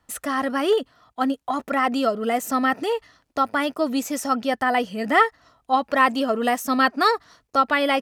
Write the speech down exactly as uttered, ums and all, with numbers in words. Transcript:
यस कारबाही अनि अपराधीहरूलाई समात्ने तपाईँको विशेषज्ञतालाई हेर्दा अपराधीहरूलाई समात्न तपाईँलाई